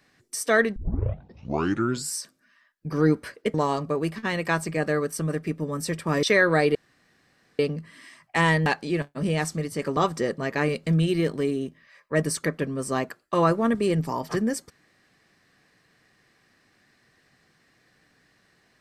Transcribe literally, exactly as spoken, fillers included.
started writers group. It's long, but we kind of got together with some other people once or twice, share writing. And, uh, you know, he asked me to take a loved it. Like, I immediately read the script and was like, oh, I want to be involved in this.